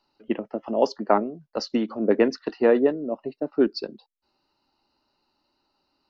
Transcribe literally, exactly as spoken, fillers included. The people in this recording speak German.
jedoch davon ausgegangen, dass die Konvergenzkriterien noch nicht erfüllt sind.